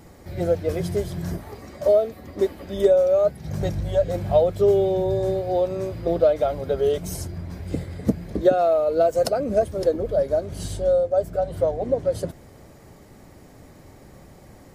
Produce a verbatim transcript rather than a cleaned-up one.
Hier seid ihr richtig. Und mit mir hört, mit mir im Auto und Noteingang unterwegs. Ja, seit langem höre ich mal wieder Noteingang. Ich äh, weiß gar nicht warum, aber ich habe